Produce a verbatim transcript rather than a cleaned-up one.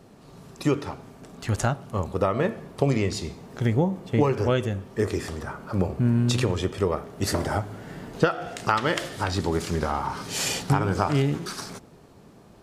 듀오탑. 듀오탑. 어, 그 다음에 동일 이엔씨. 그리고 저희 월든. 월든. 이렇게 있습니다. 한번 음... 지켜보실 필요가 있습니다. 자, 다음에 다시 보겠습니다. 다른 회사. 음, 예.